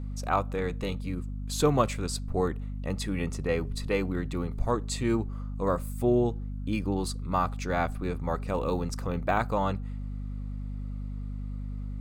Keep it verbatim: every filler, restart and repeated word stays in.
out there, thank you so much for the support and tune in today. Today we are doing part two of our full Eagles mock draft. We have Markel Owens coming back on